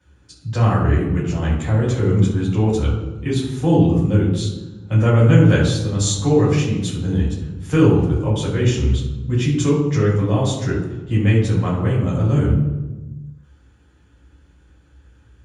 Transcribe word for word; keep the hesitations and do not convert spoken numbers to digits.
diary, which I carried home to his daughter, is full of notes, and there are no less than a score of sheets within it, filled with observations which he took during the last trip he made to Manaema alone.